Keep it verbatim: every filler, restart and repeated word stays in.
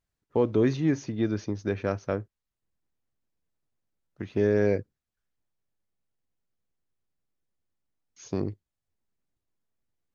Pô, dois dias seguidos, assim, se deixar, sabe? Porque, sim.